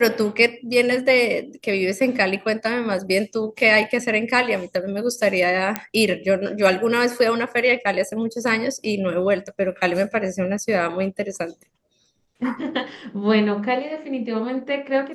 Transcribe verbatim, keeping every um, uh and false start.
Pero tú que vienes de, que vives en Cali, cuéntame más bien tú qué hay que hacer en Cali. A mí también me gustaría ir. Yo, no- yo alguna vez fui a una feria de Cali hace muchos años y no he vuelto, pero Cali me parece una ciudad muy interesante. Bueno, Cali definitivamente creo que